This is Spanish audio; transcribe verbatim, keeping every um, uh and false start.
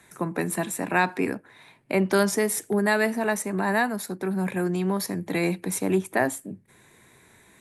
compensarse rápido. Entonces, una vez a la semana nosotros nos reunimos entre especialistas